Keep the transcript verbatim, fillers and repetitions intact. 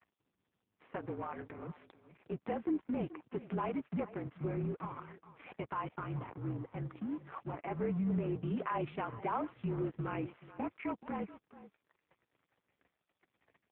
said the water ghost. It doesn't make the slightest difference where you are. If I find that room empty, wherever you may be, I shall douse you with my spectral presence.